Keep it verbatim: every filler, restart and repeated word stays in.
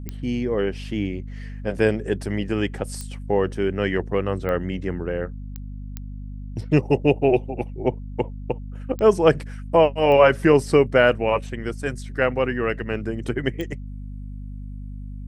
he or a she, and then it immediately cuts forward to no, your pronouns are medium rare. I was like, oh, I feel so bad watching this. Instagram, what are you recommending to me?